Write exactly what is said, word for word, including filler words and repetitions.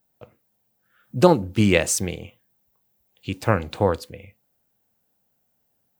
Don't B S me. He turned towards me.